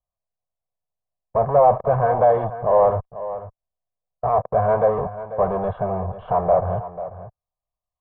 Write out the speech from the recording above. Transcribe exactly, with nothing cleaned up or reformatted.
मतलब आपका हैंड आई और आपका हैंड आई कोऑर्डिनेशन शानदार है।